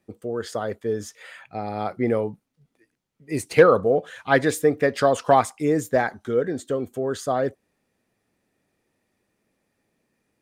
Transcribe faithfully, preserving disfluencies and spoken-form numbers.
Forsythe is, uh, you know, is terrible. I just think that Charles Cross is that good, and Stone Forsythe